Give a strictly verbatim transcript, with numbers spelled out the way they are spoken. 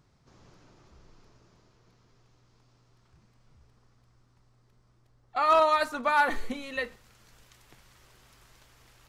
Oh, I survived! He let